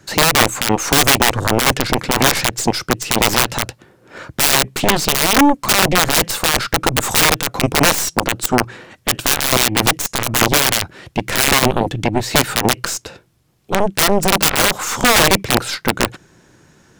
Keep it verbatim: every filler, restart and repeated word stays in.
Herder von vorwiegend romantischen Klavierschätzen spezialisiert hat. Bei Pius neun kommen die reizvollen Stücke befreundeter Komponisten dazu, etwa eine gewitzte Habanera, die Carmen und Debussy vermixt. Und dann sind da auch frühe Lieblingsstücke.